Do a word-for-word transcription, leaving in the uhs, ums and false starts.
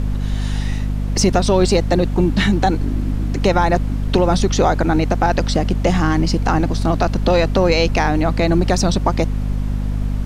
sitä soisi, että nyt kun tämän kevään ja tulevan syksyn aikana niitä päätöksiäkin tehdään, niin sitten aina kun sanotaan, että toi ja toi ei käy, niin okei, no mikä se on se paketti,